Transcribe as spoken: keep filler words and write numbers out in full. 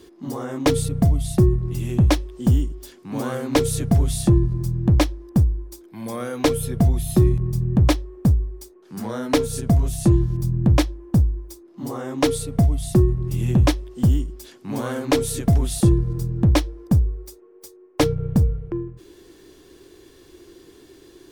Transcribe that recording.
Моя муси-пуси, yeah, yeah. Моя муси-пуси, моя муси-пуси, моя муси-пуси, моя муси-пуси, yeah, yeah. Моя муси-пуси.